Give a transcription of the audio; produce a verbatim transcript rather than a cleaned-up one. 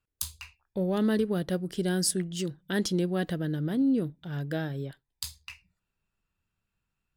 Ow'amali bw'atabukira nsujju anti ne bw'ataba na mannyo agaaya.